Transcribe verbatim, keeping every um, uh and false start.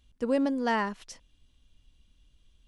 The women laughed.